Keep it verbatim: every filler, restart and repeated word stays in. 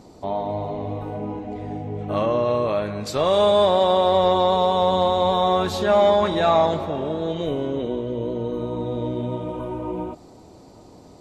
恩泽孝养父母。